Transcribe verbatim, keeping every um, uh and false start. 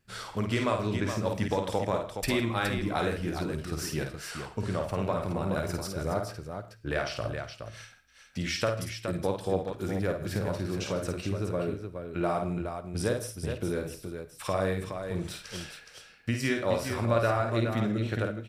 Und gehen mal so ein bisschen auf die Bottropper-Themen ein, die alle hier so interessieren. Und genau, fangen wir einfach mal an, er hat jetzt gesagt, Leerstand. Die Stadt, die Stadt in Bottrop sieht ja ein bisschen aus wie so ein Schweizer Käse, weil Laden, Laden besetzt, nicht besetzt, frei und wie sieht es aus? Haben wir da irgendwie eine Möglichkeit,